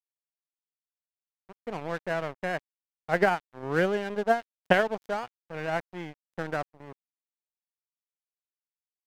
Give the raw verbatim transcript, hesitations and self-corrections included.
It's going to work out okay. I got really into that. Terrible shot, but it actually turned out to be